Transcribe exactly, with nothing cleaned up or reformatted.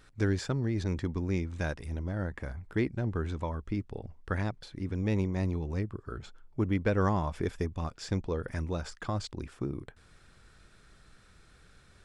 There is some reason to believe that in America, great numbers of our people, perhaps even many manual laborers, would be better off if they bought simpler and less costly food.